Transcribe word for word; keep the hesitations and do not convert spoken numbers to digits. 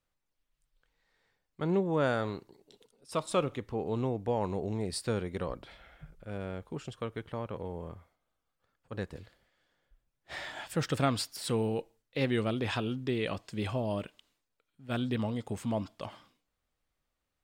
Men nå eh, satser dere på å nå barn og unge i større grad. Eh, hvordan skal dere klare å få det til? Først og fremst så er vi jo veldig heldige at vi har veldig mange konfirmanter.